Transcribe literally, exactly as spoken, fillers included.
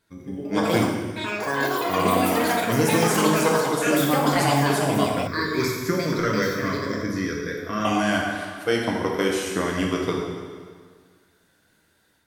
Напряму. Мені здається, вони зараз працюють нормально цього напрямку. Ось в цьому треба якраз протидіяти, а не фейком про те, що нібито